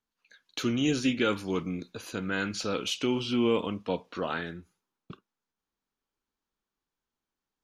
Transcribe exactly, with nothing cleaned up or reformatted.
Turniersieger wurden Samantha Stosur und Bob Bryan.